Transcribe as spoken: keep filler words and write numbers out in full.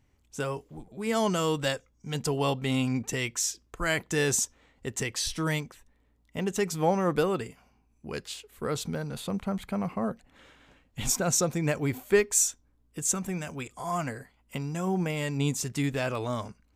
So we all know that mental well-being takes practice, it takes strength, and it takes vulnerability, which for us men is sometimes kind of hard. It's not something that we fix, it's something that we honor, and no man needs to do that alone.